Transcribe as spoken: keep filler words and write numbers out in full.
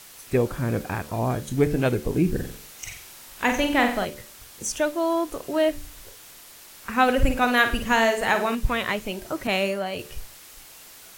still kind of at odds with another believer? I think I've like struggled with how to think on that, because at one point I think, okay, like